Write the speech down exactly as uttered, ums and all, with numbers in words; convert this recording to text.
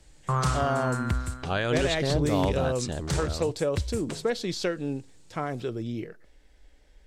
Um, I understand that actually all that, um, hurts hotels too, especially certain times of the year.